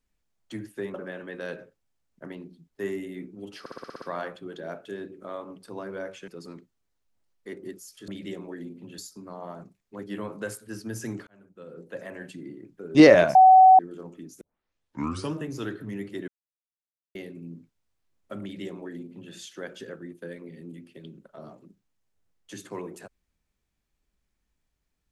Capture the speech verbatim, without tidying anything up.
do think of anime that, I mean, they will try to adapt it um, to live action. It doesn't, it, it's just a medium where you can just not, like, you don't, that's this missing kind of the, the energy, the, yeah. the original piece. Some things that are communicated in a medium where you can just stretch everything and you can um, just totally tell